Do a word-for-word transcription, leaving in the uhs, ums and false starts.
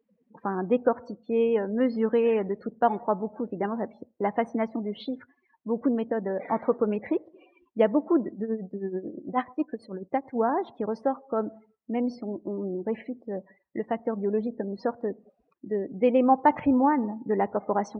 enfin, décortiquer, mesurer de toutes parts. On croit beaucoup, évidemment, la fascination du chiffre, beaucoup de méthodes anthropométriques. Il y a beaucoup de, de, de, d'articles sur le tatouage qui ressort comme, même si on, on réfute le facteur biologique comme une sorte de, d'élément patrimoine de la corporation